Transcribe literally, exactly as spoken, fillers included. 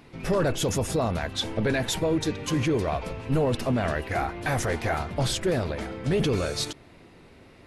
Products of Aflamax have been exported to Europe, North America, Africa, Australia, Middle East,